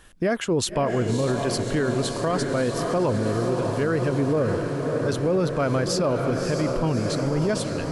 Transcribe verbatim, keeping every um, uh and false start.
The actual spot where the motor disappeared was crossed by its fellow motor with a very heavy load, as well as by myself with heavy ponies only yesterday.